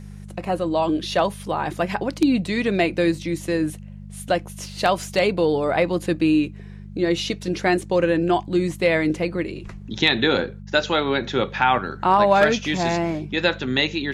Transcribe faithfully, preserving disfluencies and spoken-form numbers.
like has a long shelf life. Like, how, what do you do to make those juices like shelf stable or able to be, you know, shipped and transported and not lose their integrity? You can't do it. That's why we went to a powder. Oh, like fresh okay. juices, you have to make it yourself.